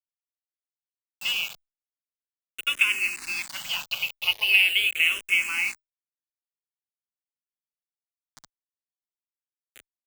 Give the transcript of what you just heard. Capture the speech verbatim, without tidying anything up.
นี่ต้องการเงินคืนฉันไม่อยากจะเป็นพักโรงแรมนี้อีกแล้วโอเคไหม